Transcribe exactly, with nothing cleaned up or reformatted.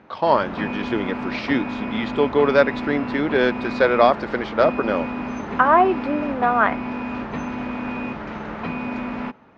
cons. You're just doing it for shoots. Do you still go to that extreme too to, to set it off, to finish it up, or no? I do not.